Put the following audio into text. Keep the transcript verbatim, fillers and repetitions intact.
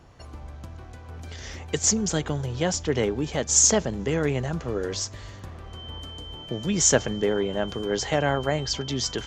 It seems like only yesterday we had seven Barian Emperors. We seven Barian Emperors had our ranks reduced to